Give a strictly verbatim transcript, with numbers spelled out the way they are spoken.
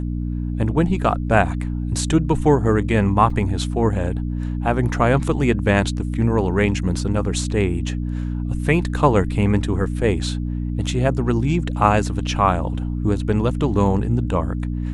And when he got back and stood before her again mopping his forehead, having triumphantly advanced the funeral arrangements another stage, a faint color came into her face, and she had the relieved eyes of a child who has been left alone in the dark